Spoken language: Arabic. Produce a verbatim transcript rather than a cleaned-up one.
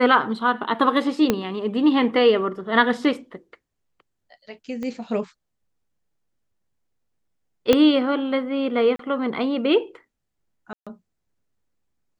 لا مش عارفة. طب غششيني يعني، اديني هنتايه برضو، انا غششتك. ركزي في حروف. ايه هو الذي لا يخلو من اي بيت؟